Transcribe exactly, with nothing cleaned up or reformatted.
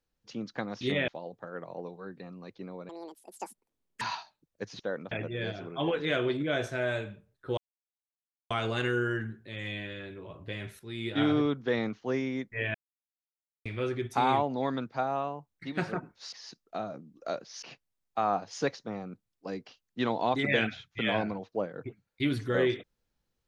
team's kind of starting yeah. to fall apart all over again. Like, you know what I mean? It's, it's just, it's starting to. Yeah, yeah. I want, yeah. When you guys had Kawhi Leonard and what, Van Fleet, dude, I, Van Fleet, yeah, that was a good team. Powell, Norman Powell, he was a, uh, a, a six man, like, you know, off yeah, the bench, phenomenal yeah. player. He, he was great. So,